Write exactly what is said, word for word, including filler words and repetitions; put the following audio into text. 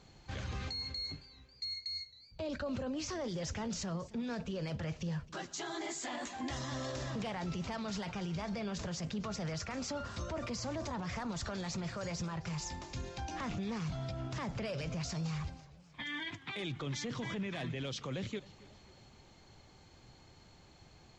El compromiso del descanso no tiene precio. Colchones Aznar. Garantizamos la calidad de nuestros equipos de descanso porque solo trabajamos con las mejores marcas. Aznar, atrévete a soñar. El Consejo General de los Colegios...